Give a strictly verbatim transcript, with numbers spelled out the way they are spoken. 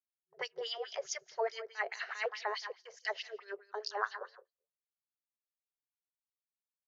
The game is supported by a high traffic discussion group on Yahoo.